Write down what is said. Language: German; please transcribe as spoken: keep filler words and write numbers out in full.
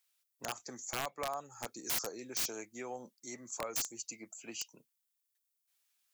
Nach dem Fahrplan hat die israelische Regierung ebenfalls wichtige Pflichten.